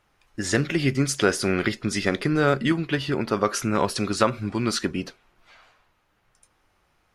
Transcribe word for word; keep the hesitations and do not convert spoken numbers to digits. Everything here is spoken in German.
Sämtliche Dienstleistungen richten sich an Kinder, Jugendliche und Erwachsene aus dem gesamten Bundesgebiet.